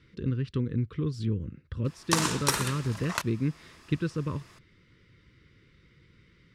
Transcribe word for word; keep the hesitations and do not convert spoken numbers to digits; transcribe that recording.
in Richtung Inklusion. Trotzdem oder gerade deswegen gibt es aber auch